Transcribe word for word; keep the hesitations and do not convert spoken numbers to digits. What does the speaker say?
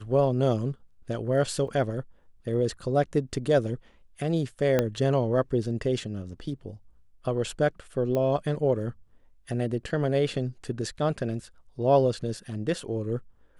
is well known that wheresoever there is collected together any fair general representation of the people, a respect for law and order, and a determination to discountenance lawlessness and disorder,